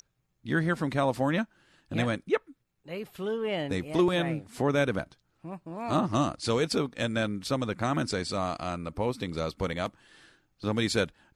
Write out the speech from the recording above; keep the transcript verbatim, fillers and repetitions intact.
You're here from California? And yep. they went, yep. They flew in. They yeah, flew in right. for that event. Uh-huh. uh-huh. So it's a, and then some of the comments I saw on the postings I was putting up, somebody said,